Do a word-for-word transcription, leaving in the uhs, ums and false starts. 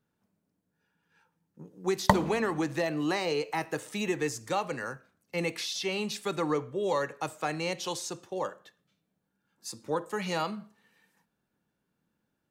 which the winner would then lay at the feet of his governor in exchange for the reward of financial support. Support for him